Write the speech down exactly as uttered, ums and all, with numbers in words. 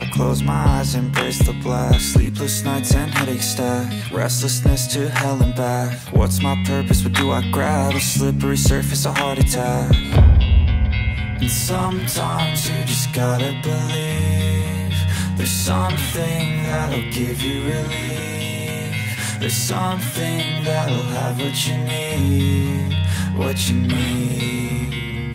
I close my eyes, embrace the black. Sleepless nights and headaches stack. Restlessness to hell and back. What's my purpose, what do I grab? A slippery surface, a heart attack. And sometimes you just gotta believe there's something that'll give you relief. There's something that'll have what you need, what you need.